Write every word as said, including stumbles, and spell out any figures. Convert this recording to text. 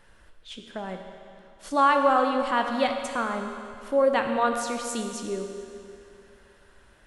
She cried, "Fly while you have yet time, before that monster sees you."